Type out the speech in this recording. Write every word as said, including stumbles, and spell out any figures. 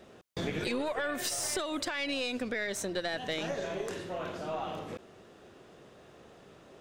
You are so tiny in comparison to that thing.